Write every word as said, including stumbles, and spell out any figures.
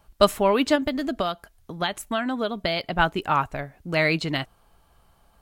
Before we jump into the book, let's learn a little bit about the author, Larry Janesky.